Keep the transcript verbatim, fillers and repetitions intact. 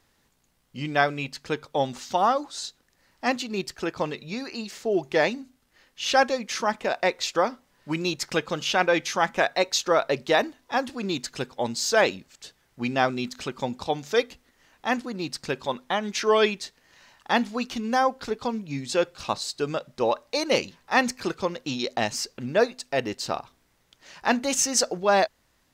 You now need to click on Files, and you need to click on U E four Game, Shadow Tracker Extra. We need to click on Shadow Tracker Extra again, and we need to click on Saved. We now need to click on Config, and we need to click on Android, and we can now click on User Custom.ini and click on E S Note Editor. And this is where